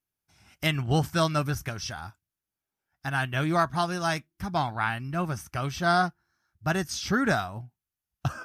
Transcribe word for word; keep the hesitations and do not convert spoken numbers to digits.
in Wolfville, Nova Scotia. And I know you are probably like, come on, Ryan, Nova Scotia? But it's Trudeau.